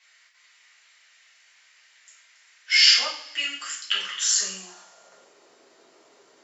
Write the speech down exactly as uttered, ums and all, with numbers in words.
Шоппинг в Турции.